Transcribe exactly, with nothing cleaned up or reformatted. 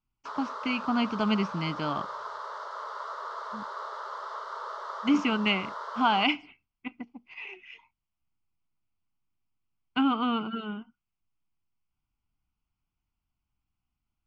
使っていかないとダメですね、じゃあ。ですよね。はい。うんうんうん。